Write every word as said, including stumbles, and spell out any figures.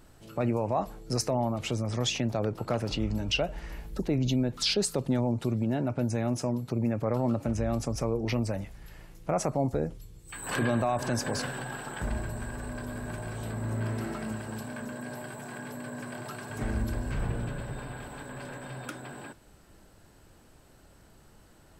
paliwowa. Została ona przez nas rozcięta, aby pokazać jej wnętrze. Tutaj widzimy trzystopniową turbinę napędzającą, turbinę parową napędzającą całe urządzenie. Praca pompy wyglądała w ten sposób.